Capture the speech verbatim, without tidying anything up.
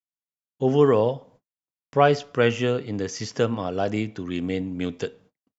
overall price pressure in the system are likely to remain muted